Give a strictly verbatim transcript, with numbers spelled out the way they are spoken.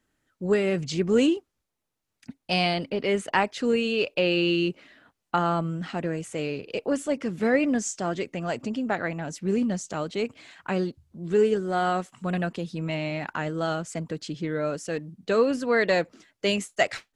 with Ghibli, and it is actually a um how do I say, it was like a very nostalgic thing. Like thinking back right now, it's really nostalgic. I really love Mononoke Hime, I love Sento Chihiro, so those were the things that